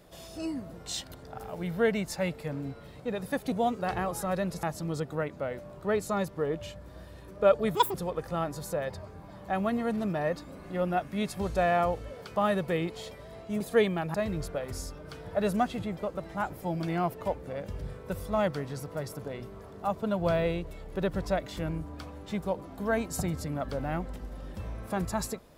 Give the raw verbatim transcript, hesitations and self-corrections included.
huge. Uh, we've really taken, you know, the fifty-one, that outside Entertatum was a great boat, great sized bridge, but we've listened to what the clients have said. And when you're in the Med, you're on that beautiful day out by the beach, you three-man sailing space. And as much as you've got the platform and the aft cockpit, the flybridge is the place to be. Up and away, bit of protection. You've got great seating up there now. Fantastic